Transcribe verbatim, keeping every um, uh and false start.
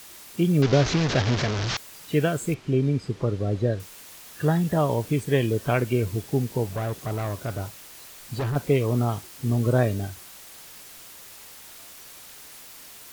ᱤᱧ ᱩᱫᱟᱹᱥᱤᱧ ᱛᱟᱦᱮᱸ ᱠᱟᱱᱟ ᱪᱮᱫᱟᱜ ᱥᱮ ᱠᱞᱤᱱᱤᱝ ᱥᱩᱯᱟᱨᱵᱷᱟᱭᱡᱟᱨ ᱠᱞᱟᱭᱮᱱᱴᱟᱜ ᱚᱯᱷᱤᱥ ᱨᱮ ᱞᱮᱛᱟᱲ ᱜᱮ ᱦᱩᱠᱩᱢ ᱠᱚ ᱵᱟᱭ ᱯᱟᱞᱟᱣ ᱟᱠᱟᱫᱟ ᱡᱟᱦᱟᱸᱛᱮ ᱚᱱᱟ ᱱᱚᱝᱨᱟᱭᱮᱱᱟ ᱾